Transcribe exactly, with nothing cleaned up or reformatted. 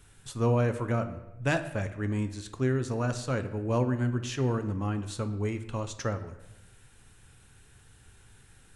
So though I have forgotten, that fact remains as clear as the last sight of a well-remembered shore in the mind of some wave-tossed traveler.